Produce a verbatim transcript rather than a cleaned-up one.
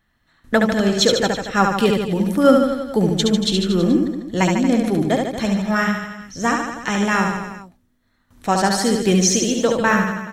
đồng thời triệu tập hào kiệt bốn phương cùng chung chí hướng lánh lên vùng đất Thanh Hoa, giáp Ai Lao. Phó giáo sư tiến sĩ Đỗ Bang,